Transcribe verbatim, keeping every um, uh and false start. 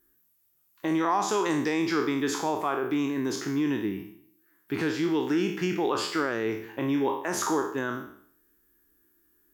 And you're also in danger of being disqualified of being in this community because you will lead people astray and you will escort them